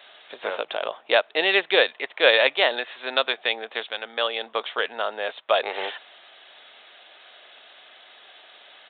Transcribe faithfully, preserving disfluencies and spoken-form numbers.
Is the yeah. subtitle. Yep. And it is good. It's good. Again, this is another thing that there's been a million books written on this, but mm-hmm.